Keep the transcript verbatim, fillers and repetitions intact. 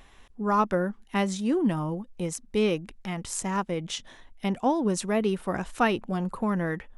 Robber, as you know, is big and savage, and always ready for a fight when cornered.